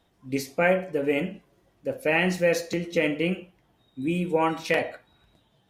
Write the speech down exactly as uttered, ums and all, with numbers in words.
Despite the win, the fans were still chanting We want Shaq!